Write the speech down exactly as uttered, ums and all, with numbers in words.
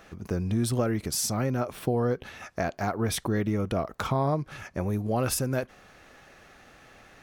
the newsletter. You can sign up for it at at risk radio dot com, and we want to send that